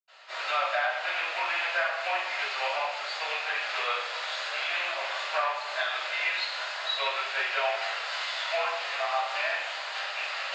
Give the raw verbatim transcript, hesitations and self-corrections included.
It's not a bad thing to put in at that point because it will help facilitate the steaming of the sprouts and the peas so that they don't scorch in a hot pan.